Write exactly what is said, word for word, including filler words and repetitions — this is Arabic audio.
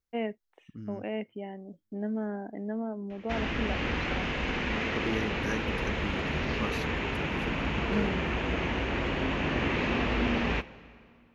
اوقات امم. اوقات يعني، انما انما الموضوع على طول لا بصراحة. طب ايه انت هل بتحبي تقرأي الصبح وتقرأي في النهار وكده امم. ولا؟